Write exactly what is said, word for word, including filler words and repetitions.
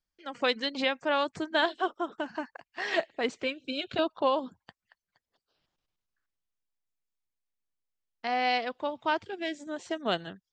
Não foi de um dia para outro, não. Faz tempinho que eu corro. É, eu corro quatro vezes na semana.